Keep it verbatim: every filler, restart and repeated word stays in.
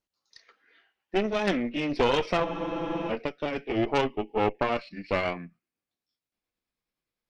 點解唔見咗心？喺德街對開嗰個巴士站。